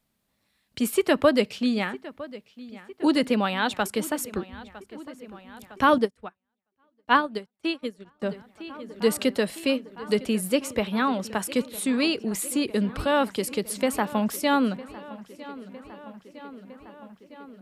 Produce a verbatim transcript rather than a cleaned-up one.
Puis si tu n'as pas de clients ou de témoignages, parce que ça se peut, parle de toi. Parle de tes résultats, de ce que tu as fait, de tes expériences, parce que tu es aussi une preuve que ce que tu fais, ça fonctionne.